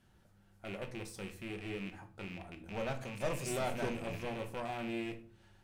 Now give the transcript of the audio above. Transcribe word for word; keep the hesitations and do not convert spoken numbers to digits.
العطلة الصيفية هي من حق المعلم، ولكن ظرف لكن الظرف أني